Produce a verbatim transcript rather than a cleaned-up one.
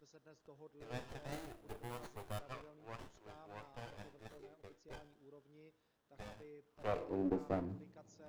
jsme se dnes dohodli na oficiální úrovni, tak aby aplikace